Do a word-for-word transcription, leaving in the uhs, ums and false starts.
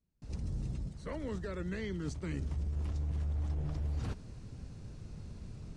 Someone's got to name this thing.